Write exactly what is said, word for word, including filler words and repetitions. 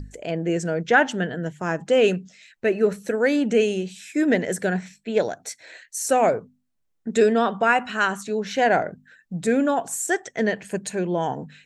and there's no judgment in the five D, but your three D human is going to feel it. So do not bypass your shadow. Do not sit in it for too long.